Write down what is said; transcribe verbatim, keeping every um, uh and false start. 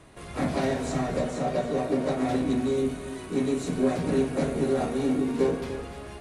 Apa yang sahabat-sahabat lakukan hari ini, ini sebuah perintah ilahi untuk